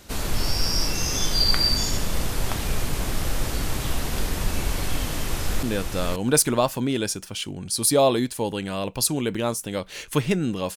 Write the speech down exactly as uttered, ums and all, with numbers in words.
Om det skulle være familiesituasjon, sosiale utfordringer eller personlige begrensninger, forhindrer